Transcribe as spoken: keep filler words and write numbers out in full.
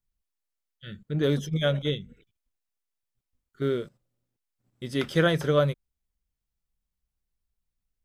네. 근데 여기 중요한 게 그 이제 계란이 들어가니